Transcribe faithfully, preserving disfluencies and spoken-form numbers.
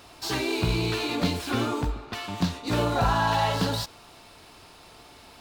See me through your eyes.